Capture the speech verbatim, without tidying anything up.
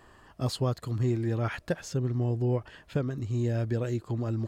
أصواتكم هي اللي راح تحسم الموضوع، فمن هي برأيكم الم...